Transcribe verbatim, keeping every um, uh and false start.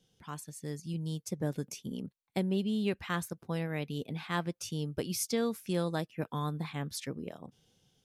processes, you need to build a team. And maybe you're past the point already and have a team, but you still feel like you're on the hamster wheel.